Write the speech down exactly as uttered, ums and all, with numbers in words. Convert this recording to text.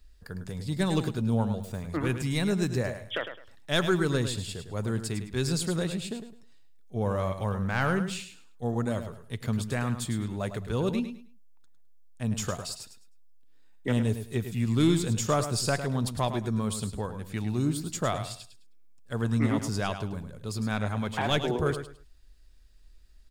and things. You're going to look at the normal things. But at the end of the day, sure. every relationship, whether it's a business relationship or a, or a marriage or whatever, it comes down to likability and trust. And if, if you lose and trust, the second one's probably the most important. If you lose the trust, everything else is out the window. It doesn't matter how much you like the person.